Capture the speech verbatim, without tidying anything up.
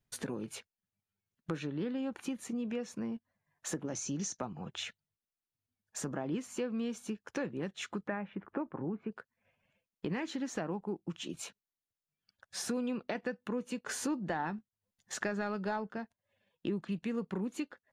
строить. Пожалели ее птицы небесные, согласились помочь. Собрались все вместе, кто веточку тащит, кто прутик, и начали сороку учить. «Сунем этот прутик сюда», — сказала Галка, и укрепила прутик